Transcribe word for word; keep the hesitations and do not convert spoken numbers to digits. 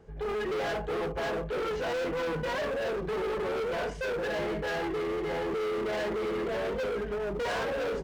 Tuljato tartusa i governo duro, la sovreda, lina, lina, lina, lina,